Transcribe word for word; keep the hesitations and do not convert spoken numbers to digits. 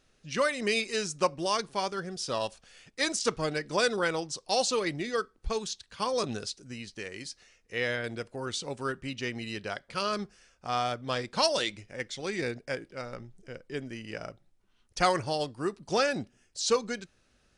Joining me is the blogfather himself, Instapundit Glenn Reynolds, also a New York Post columnist these days, and of course over at p j media dot com. Uh, my colleague, actually, in, um, in the uh, Town Hall group. Glenn, so good to